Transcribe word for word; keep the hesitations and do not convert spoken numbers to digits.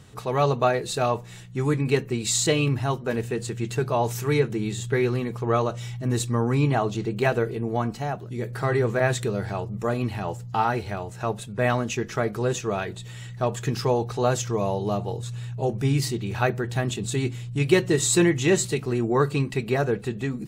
Chlorella by itself, you wouldn't get the same health benefits if you took all three of these, spirulina, chlorella, and this marine algae together in one tablet. You got cardiovascular health, brain health, eye health, helps balance your triglycerides, helps control cholesterol levels, obesity, hypertension. So you, you get this synergistically working together to do